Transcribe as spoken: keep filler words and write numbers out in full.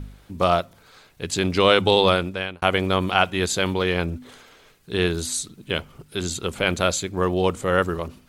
but it's enjoyable, and then having them at the assembly and is yeah is a fantastic reward for everyone.